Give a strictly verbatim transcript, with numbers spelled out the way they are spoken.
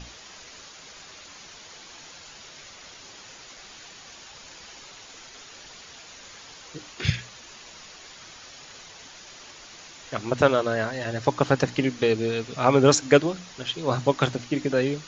عامة أنا يعني أفكر فيها تفكير ب... ب... هعمل دراسة جدوى ماشي، وهفكر تفكير كده إيه